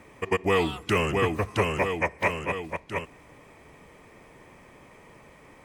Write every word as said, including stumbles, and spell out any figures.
Well done, well done, well done, well done.